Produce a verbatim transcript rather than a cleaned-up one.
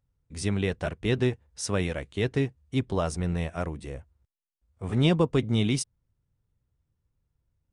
К земле торпеды, свои ракеты и плазменные орудия. В небо поднялись